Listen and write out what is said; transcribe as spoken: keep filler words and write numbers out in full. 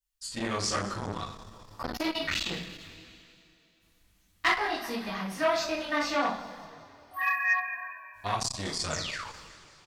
Stereosarcoma。骨肉腫。後について発音してみましょう。Osteocyte。